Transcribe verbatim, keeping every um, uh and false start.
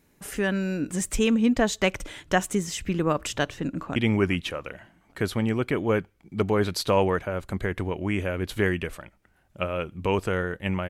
für ein System hintersteckt, dass dieses Spiel überhaupt stattfinden konnte. Eating with each other. Because when you look at what the boys at Stalwart have compared to what we have, it's very different. Uh, both are, in my